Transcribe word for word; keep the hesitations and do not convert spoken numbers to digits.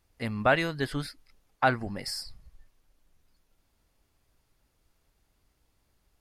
en varios de sus álbumes.